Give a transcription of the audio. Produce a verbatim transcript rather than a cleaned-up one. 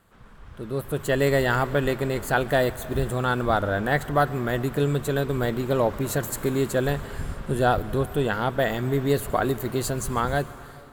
तो दोस्तों चलेगा यहाँ पर, लेकिन एक साल का एक्सपीरियंस होना अनिवार्य है। नेक्स्ट बात, मेडिकल में चलें तो मेडिकल ऑफिसर्स के लिए चलें तो दोस्तों यहाँ पे M B B S qualifications मांगा